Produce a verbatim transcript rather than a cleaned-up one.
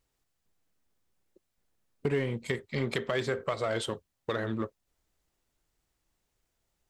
Pero ¿en qué, en qué países pasa eso, por ejemplo?